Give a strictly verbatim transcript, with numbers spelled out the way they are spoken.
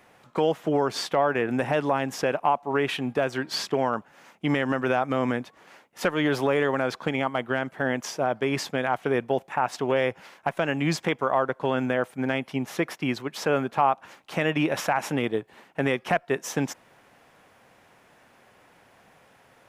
Gulf War started, and the headline said, Operation Desert Storm. You may remember that moment. Several years later, when I was cleaning out my grandparents' uh, basement after they had both passed away, I found a newspaper article in there from the nineteen sixties, which said on the top, Kennedy assassinated, and they had kept it since